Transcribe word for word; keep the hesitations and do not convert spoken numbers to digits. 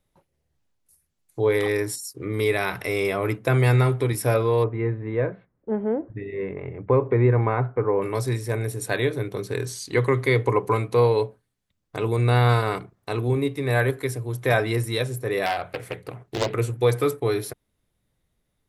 Pues mira, eh, ahorita me han autorizado diez días. Ujú. De- puedo pedir más, pero no sé si sean necesarios. Entonces, yo creo que por lo pronto alguna, algún itinerario que se ajuste a diez días estaría perfecto. Como presupuestos, pues